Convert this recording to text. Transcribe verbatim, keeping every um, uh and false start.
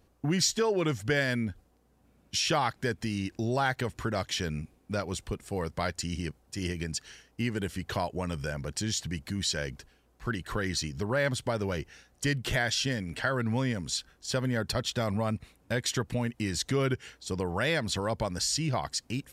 we still would have been shocked at the lack of production that was put forth by T. T. Higgins, even if he caught one of them. But just to be goose-egged, pretty crazy. The Rams, by the way, did cash in. Kyren Williams, seven-yard touchdown run. Extra point is good. So the Rams are up on the Seahawks, eight